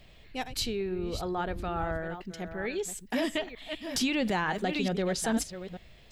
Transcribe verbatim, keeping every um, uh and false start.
yeah, to a lot of our contemporaries. Due to that, like, you know, there were some